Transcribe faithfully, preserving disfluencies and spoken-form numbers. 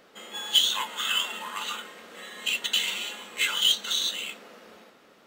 Somehow or other, it came just the same.